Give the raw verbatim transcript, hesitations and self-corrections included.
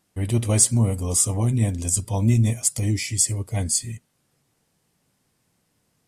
Пройдет восьмое голосование для заполнения остающейся вакансии.